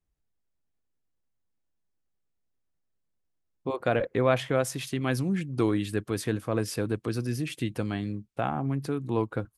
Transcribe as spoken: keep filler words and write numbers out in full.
Pô, cara, eu acho que eu assisti mais uns dois depois que ele faleceu. Depois eu desisti também. Tá muito louca.